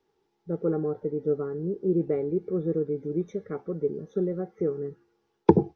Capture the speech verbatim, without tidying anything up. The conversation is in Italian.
Dopo la morte di Giovanni, i ribelli posero dei giudici a capo della sollevazione.